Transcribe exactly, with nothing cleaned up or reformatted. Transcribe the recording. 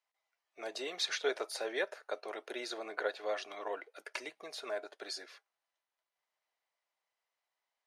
Надеемся, что этот Совет, который призван играть важную роль, откликнется на этот призыв.